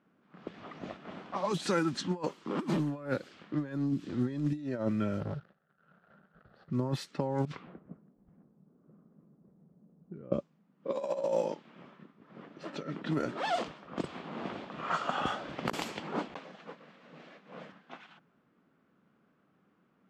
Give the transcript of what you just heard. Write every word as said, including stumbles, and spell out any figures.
Outside it's windy and uh, snowstorm. Yeah. Oh, start to it.